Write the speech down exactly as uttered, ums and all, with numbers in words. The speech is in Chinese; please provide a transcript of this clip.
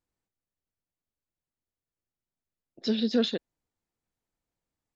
就是就是